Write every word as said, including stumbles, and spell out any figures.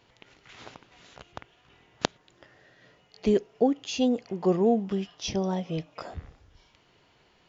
ты очень грубый человек